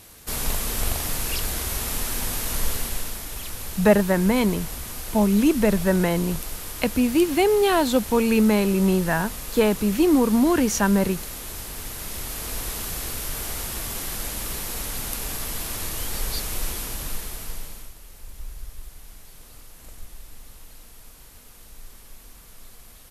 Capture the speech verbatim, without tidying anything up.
Μπερδεμένη, πολύ μπερδεμένη. Επειδή δεν μοιάζω πολύ με Ελληνίδα και επειδή μουρμούρισα μερικ...